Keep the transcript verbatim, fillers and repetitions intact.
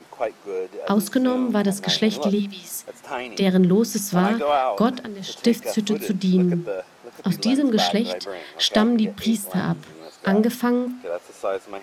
Ausgenommen war das Geschlecht Levis, deren Los es war, Gott an der Stiftshütte zu dienen. Aus diesem Geschlecht stammen die Priester ab, angefangen